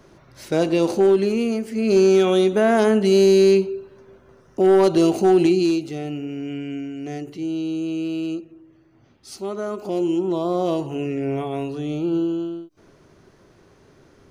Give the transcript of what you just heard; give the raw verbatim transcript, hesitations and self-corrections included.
فادخلي في عبادي وادخلي جنتي صدق الله العظيم.